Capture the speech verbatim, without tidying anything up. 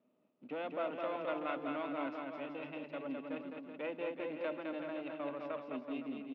joyabaru tawangal laabi nogas ɓeyde hen caɓanɗe tati ɓeyde kadi caɓanɗe nayyi hawra sappo e jeeɗiɗi